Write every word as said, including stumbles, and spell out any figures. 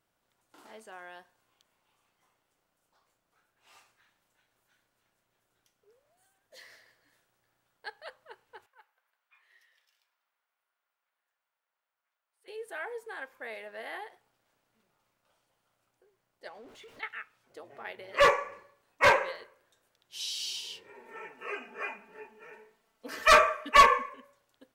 Hi, Zara. See, Zara's not afraid of it. Don't you? Nah, don't bite it. Bite it. Shh.